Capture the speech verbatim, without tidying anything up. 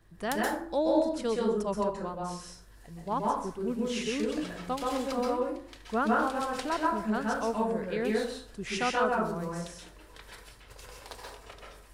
Then all the children talked at once. And what with wooden shoes and tongue going, Grandmother clapped her hands over her ears to shut out the noise.